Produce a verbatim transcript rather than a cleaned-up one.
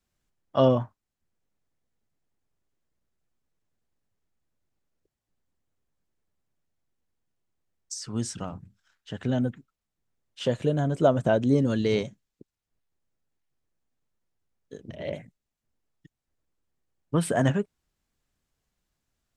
اه. سويسرا. شكلنا نت... شكلنا هنطلع متعادلين ولا ايه؟ إيه. بص انا فاكر.